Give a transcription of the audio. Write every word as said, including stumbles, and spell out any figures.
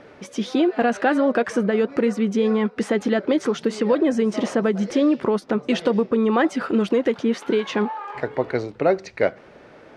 стихи, рассказывал, как создает произведения. Писатель отметил, что сегодня заинтересовать детей непросто, и чтобы понимать их, нужны такие встречи. Как показывает практика,